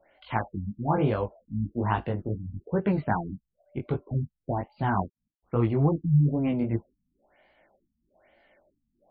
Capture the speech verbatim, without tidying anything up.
capturing audio, and what happens is the clipping sound, it protects that sound. So you wouldn't be doing any